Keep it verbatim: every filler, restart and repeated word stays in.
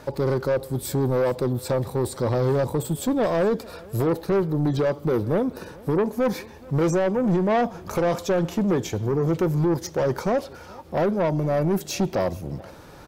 Ատելեկատվությունը, ատելության խոսքը, հայհոյախոսությունը այդ որդերն ու միջատներն են, որոնք որ մեզանում հիմա խրախճանքի մեջ են, որովհետև լուրջ պայքար այն ամենայնիվ չի տարվում։